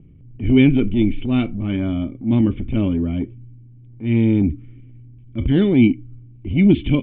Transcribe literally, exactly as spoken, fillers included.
who ends up getting slapped by uh, Muammar Fratelli, right? And apparently he was told,